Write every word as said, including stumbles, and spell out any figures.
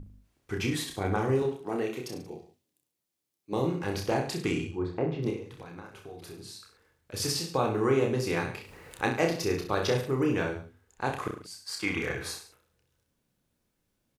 Produced by Mariel Runacre Temple. Mum and Dad-to-Be was engineered by Matt Walters, assisted by Maria Miziak, and edited by Jeff Marino at Quince Studios.